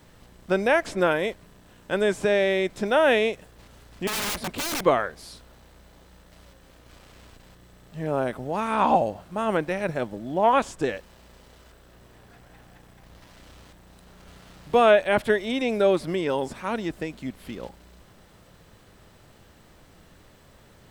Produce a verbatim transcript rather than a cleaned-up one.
the next night and they say, tonight, you have some candy bars. You're like, wow, Mom and Dad have lost it. But after eating those meals, how do you think you'd feel?